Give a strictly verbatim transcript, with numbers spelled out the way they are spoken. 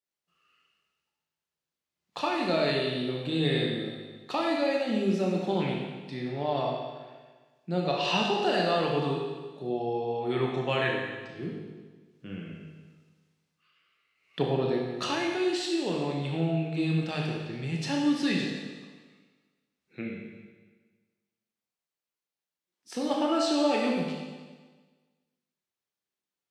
海外のゲーム、海外のユーザーの好みっていうのは、なんか歯応えがあるほどこう喜ばれるっていう、うん、ところで、海外仕様の日本ゲームタイトルってめちゃむずいじゃん。うん。その話はよく